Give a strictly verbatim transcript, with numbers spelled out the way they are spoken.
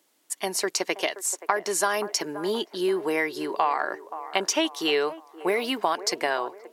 and certificates are designed to meet you where you are and take you where you want to go.